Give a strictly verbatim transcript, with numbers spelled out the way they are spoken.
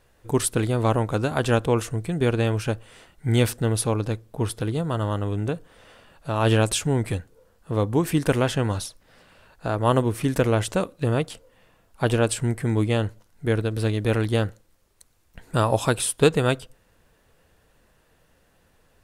ko'rsatilgan varonkada ajratib olish mumkin. Bu yerda ham o'sha neftni misolida ko'rsatilgan, mana mana bunda ajratish mumkin. Va bu filtrlash emas. Mana bu filtrlashda demak ajratish mumkin bo'lgan, bu yerda bizga berilgan ohak sutda demak